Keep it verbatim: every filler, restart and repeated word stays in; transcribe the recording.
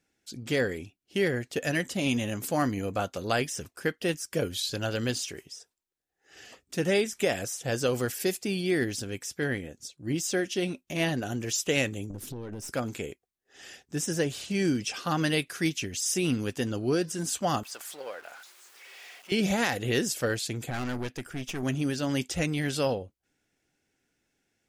Gary, here to entertain and inform you about the likes of cryptids, ghosts, and other mysteries. Today's guest has over fifty years of experience researching and understanding the Florida skunk ape. This is a huge hominid creature seen within the woods and swamps of Florida. He had his first encounter with the creature when he was only ten years old.